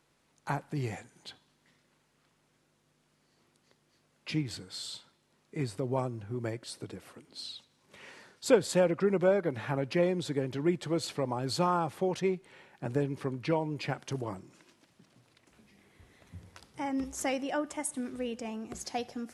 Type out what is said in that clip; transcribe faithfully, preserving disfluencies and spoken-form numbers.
at the end. Jesus is the one who makes the difference. So Sarah Gruneberg and Hannah James are going to read to us from Isaiah forty and then from John chapter one. Um, so the Old Testament reading is taken